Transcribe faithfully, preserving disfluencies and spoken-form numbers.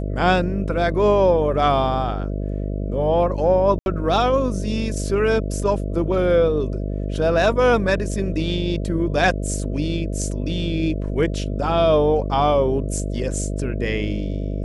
Mandragora, nor all the drowsy syrups of the world shall ever medicine thee to that sweet sleep which thou ought'st yesterday.